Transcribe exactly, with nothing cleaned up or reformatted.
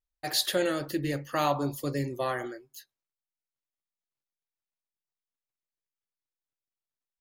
turn out to be a problem for the environment.